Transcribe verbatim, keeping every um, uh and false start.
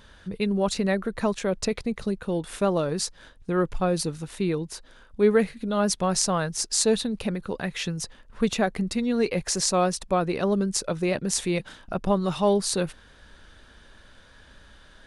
In what in agriculture are technically called fallows, the repose of the fields, we recognise by science certain chemical actions which are continually exercised by the elements of the atmosphere upon the whole surface.